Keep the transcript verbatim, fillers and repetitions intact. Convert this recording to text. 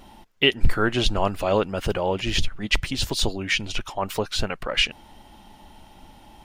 It encourages nonviolent methodologies to reach peaceful solutions to conflicts and oppression.